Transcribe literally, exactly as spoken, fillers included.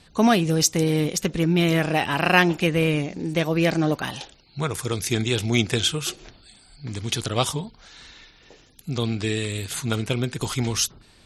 ¿Cómo ha ido este, este primer arranque de, de gobierno local? Bueno, fueron cien días muy intensos, de mucho trabajo, donde fundamentalmente cogimos